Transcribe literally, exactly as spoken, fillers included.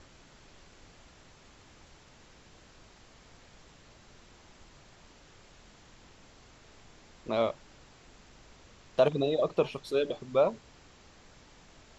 اه. تعرف انا ايه اكتر شخصيه بحبها؟